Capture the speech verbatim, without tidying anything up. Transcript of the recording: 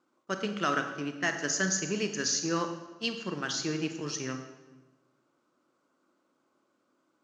Pot incloure activitats de sensibilització, informació i difusió.